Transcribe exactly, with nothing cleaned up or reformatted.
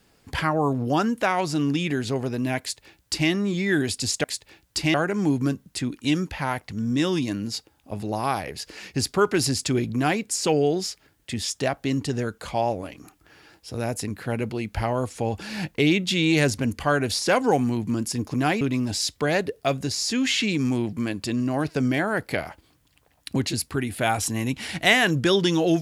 power one thousand leaders over the next ten years to start a movement to impact millions of lives. His purpose is to ignite souls to step into their calling. So that's incredibly powerful. A G has been part of several movements, including the spread of the sushi movement in North America, which is pretty fascinating, and building over